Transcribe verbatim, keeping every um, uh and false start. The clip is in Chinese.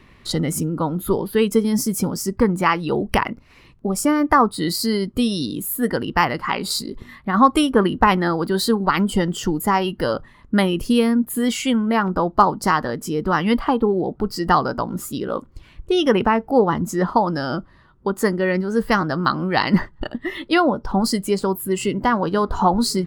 神的新工作，所以这件事情我是更加有感。我现在到职是第四个礼拜的开始，然后第一个礼拜呢，我就是完全处在一个每天资讯量都爆炸的阶段，因为太多我不知道的东西了。第一个礼拜过完之后呢，我整个人就是非常的茫然因为我同时接收资讯，但我又同时